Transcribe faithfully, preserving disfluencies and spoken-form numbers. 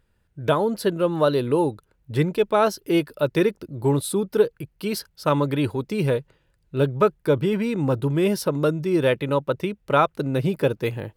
Down syndrome वाले लोग, जिनके पास एक अतिरिक्त गुणसूत्र इक्कीस सामग्री होती है, लगभग कभी भी मधुमेह संबंधी रेटिनोपैथी प्राप्त नहीं करते हैं।